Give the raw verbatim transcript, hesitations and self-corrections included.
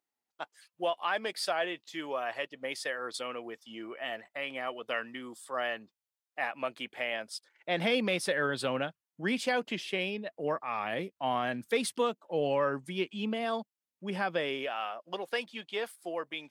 Well, I'm excited to uh, head to Mesa, Arizona with you and hang out with our new friend at Monkey Pants. And hey, Mesa, Arizona, reach out to Shane or I on Facebook or via email. We have a uh, little thank you gift for being